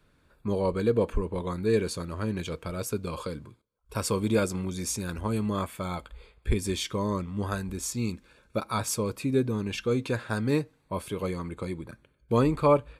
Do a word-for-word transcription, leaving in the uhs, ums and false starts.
مقابله با پروپاگاندای رسانه‌های نجات پرست داخل بود. تصاویری از موزیسین‌های موفق، پزشکان، مهندسین و اساتید دانشگاهی که همه آفریقایی آمریکایی بودند. با این کار